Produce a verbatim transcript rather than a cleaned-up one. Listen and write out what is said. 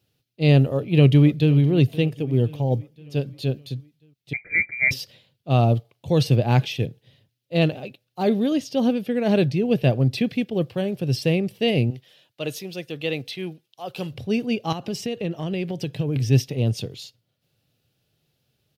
And, or, you know, do we, do we really think that we are called to, to, to, to this uh, course of action? And I, I really still haven't figured out how to deal with that when two people are praying for the same thing, but it seems like they're getting two uh, completely opposite and unable to coexist answers.